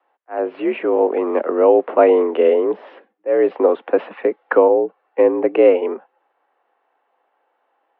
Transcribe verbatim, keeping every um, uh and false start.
As usual in role-playing games, there is no specific goal in the game.